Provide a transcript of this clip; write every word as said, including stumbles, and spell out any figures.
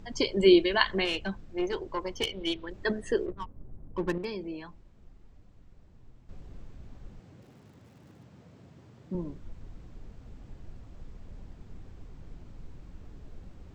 Có chuyện gì với bạn bè không? Ví dụ có cái chuyện gì muốn tâm sự không? Có vấn đề gì không? Ừ.